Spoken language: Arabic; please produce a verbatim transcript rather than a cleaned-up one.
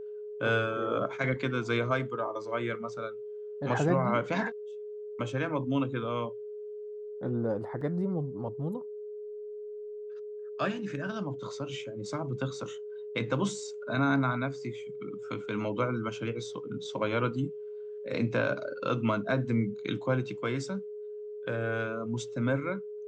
آه، حاجه كده زي هايبر على صغير مثلا. الحاجات مشروع، دي في حاجه مشاريع مضمونه كده، اه. ال- الحاجات دي مض- مضمونة. اه يعني في الاغلب ما بتخسرش، يعني صعب تخسر. انت بص، انا انا عن نفسي في في في الموضوع المشاريع الص- الصغيره دي، انت اضمن قدم الكواليتي كويسه، آه، مستمره.